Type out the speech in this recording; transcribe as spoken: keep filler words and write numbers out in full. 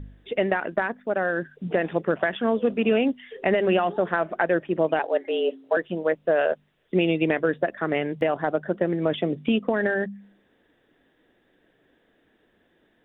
And that that's what our dental professionals would be doing. And then we also have other people that would be working with the community members that come in. They'll have a cook 'em and mush 'em tea corner.